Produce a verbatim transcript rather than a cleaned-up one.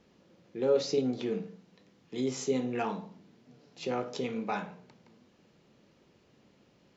Loh Sin Yun, Lee Hsien Loong Cheo Kim Ban